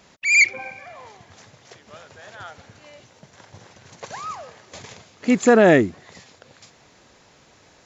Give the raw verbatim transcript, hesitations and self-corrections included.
Chycerej!